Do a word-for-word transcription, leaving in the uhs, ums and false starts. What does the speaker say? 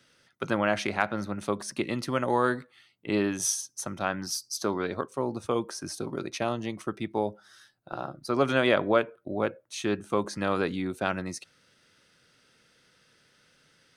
But then what actually happens when folks get into an org is sometimes still really hurtful to folks, is still really challenging for people. Um, so I'd love to know, yeah, what what should folks know that you found in these?